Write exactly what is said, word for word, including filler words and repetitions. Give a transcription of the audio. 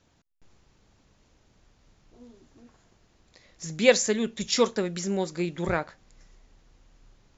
сбер салют ты чертова безмозга и дурак